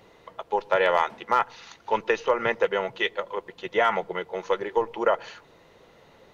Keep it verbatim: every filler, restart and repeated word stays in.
a portare avanti, ma contestualmente abbiamo chied- chiediamo come Confagricoltura